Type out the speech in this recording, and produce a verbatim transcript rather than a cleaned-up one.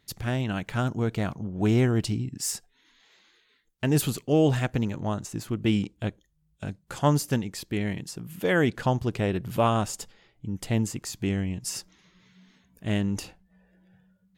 It's pain. I can't work out where it is. And this was all happening at once. This would be a, a constant experience, a very complicated, vast, intense experience. And